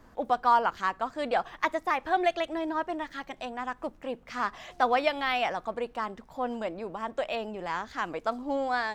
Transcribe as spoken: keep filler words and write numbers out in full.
อุปกรณ์เหรอคะก็คือเดี๋ยวอาจจะจ่ายเพิ่มเล็กๆน้อยๆเป็นราคากันเองน่ารักกรุบกริบค่ะแต่ว่ายังไงอ่ะเราก็บริการทุกคนเหมือนอยู่บ้านตัวเองอยู่แล้วค่ะไม่ต้องห่วง